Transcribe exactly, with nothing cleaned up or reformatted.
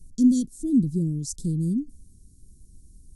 And that friend of yours came in?